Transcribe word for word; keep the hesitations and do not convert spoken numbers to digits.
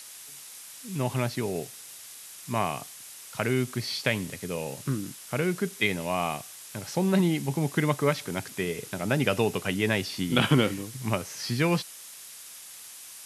の話をまあ軽くしたいんだけど、うん、軽くっていうのはなんかそんなに僕も車詳しくなくてなんか何がどうとか言えないし、まあ市場